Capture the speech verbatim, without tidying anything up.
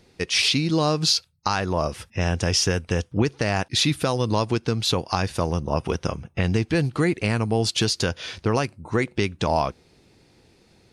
that she loves, I love. And I said that with that, she fell in love with them, so I fell in love with them. And they've been great animals, just to, they're like great big dogs.